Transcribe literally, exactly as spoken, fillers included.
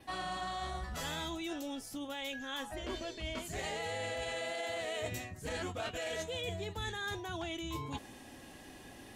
Now you munsuba inka Zerubabe Zerubabe Ijwi ry'Imana nawe riri